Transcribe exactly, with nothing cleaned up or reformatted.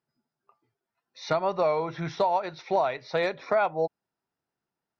Some of those who saw its flight say it traveled